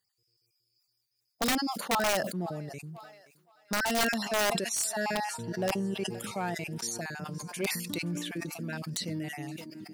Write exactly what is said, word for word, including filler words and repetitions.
On a quiet morning, Maya heard a sad, lonely crying sound drifting through the mountain air.